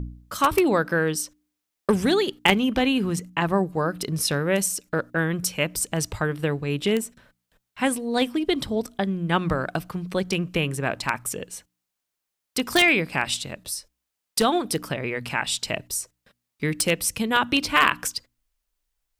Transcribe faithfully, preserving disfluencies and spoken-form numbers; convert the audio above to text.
coffee workers, or really anybody who's ever worked in service or earned tips as part of their wages, has likely been told a number of conflicting things about taxes. Declare your cash tips. Don't declare your cash tips. Your tips cannot be taxed.